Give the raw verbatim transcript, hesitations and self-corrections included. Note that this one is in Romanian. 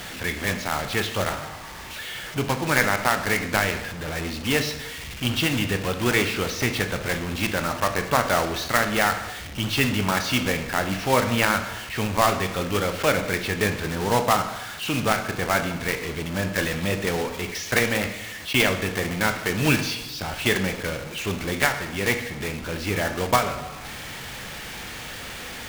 frecvența acestora. După cum relata Greg Dyett de la S B S, incendii de pădure și o secetă prelungită în aproape toată Australia, incendii masive în California și un val de căldură fără precedent în Europa sunt doar câteva dintre evenimentele meteo extreme ce i-au determinat pe mulți să afirme că sunt legate direct de încălzirea globală.